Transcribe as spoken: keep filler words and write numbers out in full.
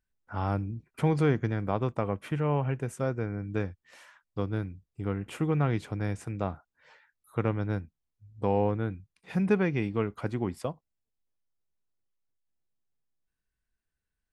아, 평소에 그냥 놔뒀다가 필요할 때 써야 되는데, 너는 이걸 출근하기 전에 쓴다. 그러면은, 너는 핸드백에 이걸 가지고 있어?